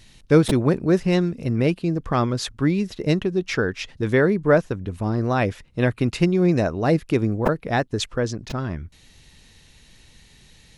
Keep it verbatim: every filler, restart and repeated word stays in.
Those who went with him in making the promise breathed into the church the very breath of divine life and are continuing that life-giving work at this present time.